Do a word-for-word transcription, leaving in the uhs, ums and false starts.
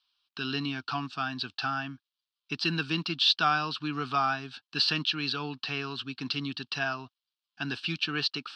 the linear confines of time. It's in the vintage styles we revive, the centuries-old tales we continue to tell, and the futuristic